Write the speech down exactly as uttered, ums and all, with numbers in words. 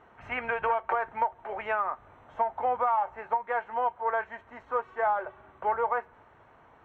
Maxime ne doit pas être mort pour rien. Son combat, ses engagements pour la justice sociale, pour le reste